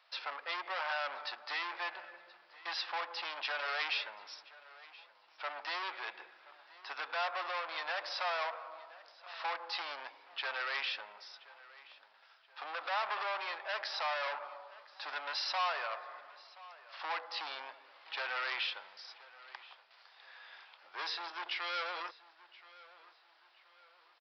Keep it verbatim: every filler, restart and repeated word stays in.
From Abraham to David is fourteen generations. From David to the Babylonian exile, fourteen generations. From the Babylonian exile to the Messiah, fourteen generations. This is the truth.